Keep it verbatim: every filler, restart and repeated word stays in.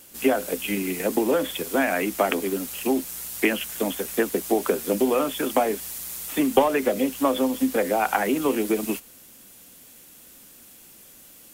de, de ambulâncias, né, aí para o Rio Grande do Sul, penso que são sessenta e poucas ambulâncias, mas simbolicamente nós vamos entregar aí no Rio Grande do Sul